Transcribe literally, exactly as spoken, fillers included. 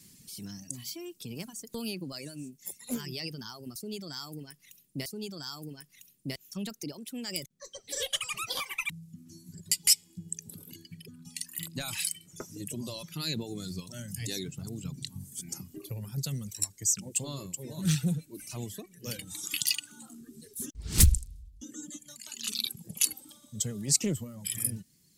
사실 길게 봤을 때 똥이고 막 이런 막 이야기도 나오고 막 순위도 나오고 막 몇 순위도 나오고 막 몇 성적들이 엄청나게 야 이제 좀 더 편하게 먹으면서 네. 이야기를 좀 해보자고. 좋다. 저 그럼 한 잔만 더 받겠습니다. 어, 저, 저, 뭐, 다 먹었어? 네. 저희가 위스키를 좋아해요. 음.